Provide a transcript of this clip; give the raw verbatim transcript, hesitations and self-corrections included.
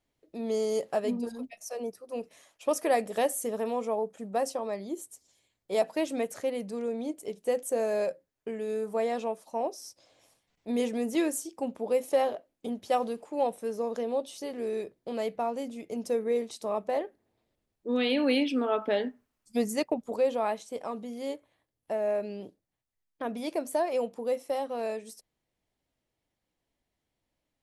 mais avec d'autres Mhm. personnes et tout. Donc, je pense que la Grèce, c'est vraiment genre au plus bas sur ma liste. Et après, je mettrais les Dolomites et peut-être euh, le voyage en France. Mais je me dis aussi qu'on pourrait faire une pierre de coups en faisant vraiment, tu sais, le... on avait parlé du Interrail, tu t'en rappelles? Oui, oui, je me rappelle. Je me disais qu'on pourrait genre acheter un billet, euh, un billet comme ça et on pourrait faire euh,